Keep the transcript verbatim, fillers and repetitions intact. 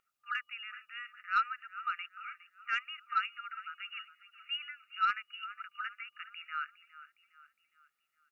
குளத்திலிருந்து ராமதுக்கு அணைக்குள் தண்ணீர் பாய்ந்தோடும் வகையில் சீலம் ஜானகி ஒரு குளத்தை கட்டினார்.